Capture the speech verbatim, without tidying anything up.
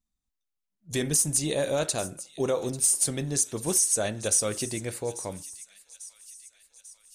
Wir müssen sie erörtern oder uns zumindest bewusst sein, dass solche Dinge vorkommen.